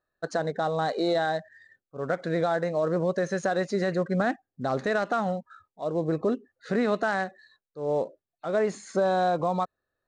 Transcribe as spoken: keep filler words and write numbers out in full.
बच्चा निकालना, ए आई, product regarding, और भी बहुत ऐसे सारे चीज है जो कि मैं डालते रहता हूँ और वो बिल्कुल फ्री होता है। तो अगर इस गौ माता